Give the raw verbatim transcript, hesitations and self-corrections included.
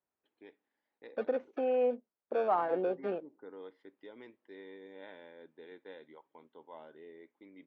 Perché eh, Potresti eh, provarlo, l'anidride di sì. zucchero effettivamente è deleterio a quanto pare, e quindi